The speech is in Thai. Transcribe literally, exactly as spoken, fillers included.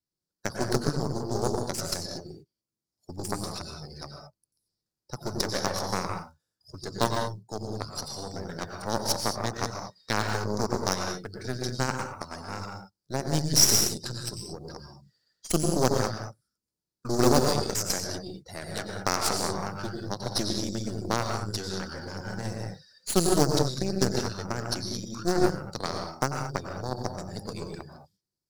แต่คุณต้องพูดตรงๆว่าคุณตัดสินใจคุณผู้ฟังจะทำยังไงครับถ้าคุณจะไปเอาเข้ามาคุณจะต้องก้มกราบขอโทษเลยนะครับเพราะสำหรับแม่ครับการโดนตัวไปเป็นเรื่องที่น่าอับอายมากและนี่คือสิ่งที่ท่านสมควรทำสมควรครับรู้แล้วว่าตัวเองตัดสินใจผิดแถมยังตาสว่างมากขึ้นเพราะถ้าจิวยีไม่อยู่บ้านเจอหายนะแน่สมควรจะรีบเดินทางไปบ้านจิวยีเพื่อตราตั้งไปมอบตำแหน่งให้ตัวเองครับ